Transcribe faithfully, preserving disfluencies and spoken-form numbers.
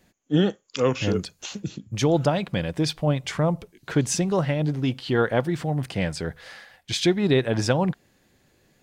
Mm. Oh, shit. And Joel Dykman, at this point, Trump could single-handedly cure every form of cancer, distribute it at his own